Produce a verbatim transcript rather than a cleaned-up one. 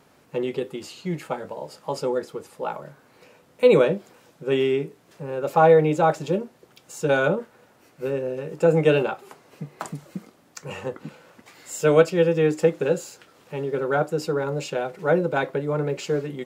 and you get these huge fireballs. Also works with flour. Anyway, the, uh, the fire needs oxygen, so the, it doesn't get enough. So what you're going to do is take this, and you're going to wrap this around the shaft right in the back, but you want to make sure that you